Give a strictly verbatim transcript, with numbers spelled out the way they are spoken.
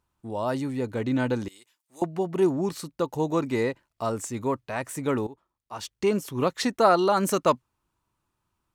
ವಾಯವ್ಯ ಗಡಿನಾಡಲ್ಲಿ ಒಬ್ಬೊಬ್ರೇ ಊರ್ ಸುತ್ತಕ್ ಹೋಗೋರ್ಗೆ ಅಲ್ಲ್ ಸಿಗೋ ಟ್ಯಾಕ್ಸಿಗಳು ಅಷ್ಟೇನ್ ಸುರಕ್ಷಿತ ಅಲ್ಲ ಅನ್ಸತ್ತಪ್.